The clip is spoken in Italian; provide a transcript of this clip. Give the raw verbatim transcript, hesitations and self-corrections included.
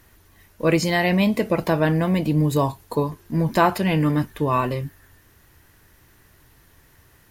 Originariamente portava il nome di Musocco, mutato nel nome attuale.